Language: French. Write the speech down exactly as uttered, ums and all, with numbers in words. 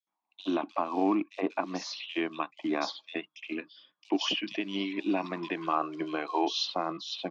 La parole est à Monsieur Matthias Fekl pour soutenir l'amendement numéro cent